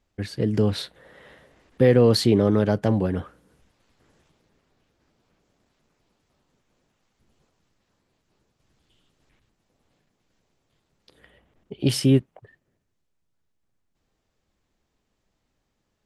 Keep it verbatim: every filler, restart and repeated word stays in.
el dos. Pero sí, no, no era tan bueno. Y sí,